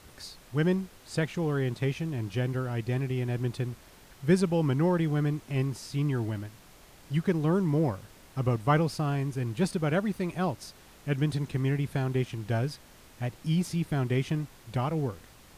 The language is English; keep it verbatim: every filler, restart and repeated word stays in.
Women, sexual orientation, and gender identity in Edmonton, visible minority women, and senior women. You can learn more about vital signs and just about everything else Edmonton Community Foundation does at e c foundation dot org.